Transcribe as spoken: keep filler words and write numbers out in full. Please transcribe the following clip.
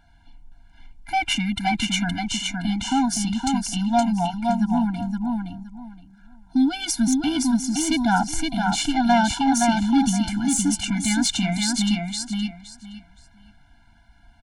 Gertrude went to church, and Halsey took a long walk in the morning. The morning, the morning. Louise was able to sit up, sit up, and she allowed Halsey and Lydia to assist her downstairs.